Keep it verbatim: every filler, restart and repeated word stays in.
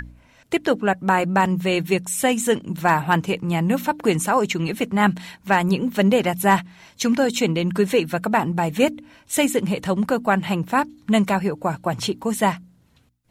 Tiếp tục loạt bài bàn về việc xây dựng và hoàn thiện nhà nước pháp quyền xã hội chủ nghĩa Việt Nam và những vấn đề đặt ra, chúng tôi chuyển đến quý vị và các bạn bài viết Xây dựng hệ thống cơ quan hành pháp, nâng cao hiệu quả quản trị quốc gia.